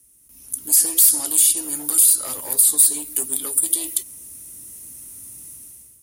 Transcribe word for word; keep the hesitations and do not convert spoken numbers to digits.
Besides, Malaysia members are also said to be located